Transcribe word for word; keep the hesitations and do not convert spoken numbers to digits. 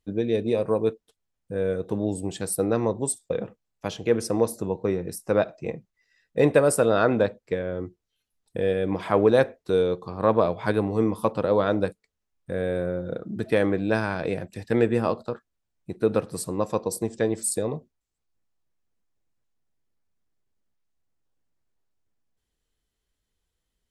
البليه دي قربت آه، تبوظ، مش هستناها ما تبوظ تغيرها. فعشان كده بيسموها استباقيه، استبقت يعني. انت مثلا عندك آه، آه، محولات آه، كهرباء او حاجه مهمه خطر قوي عندك، آه، بتعمل لها يعني بتهتم بيها اكتر، تقدر تصنفها تصنيف تاني في الصيانه.